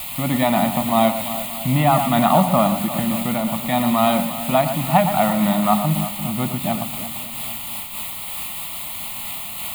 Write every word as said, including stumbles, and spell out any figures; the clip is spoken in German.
Ich würde gerne einfach mal mehr meine Ausdauer entwickeln. Ich würde einfach gerne mal vielleicht einen Halb-Ironman machen und würde mich einfach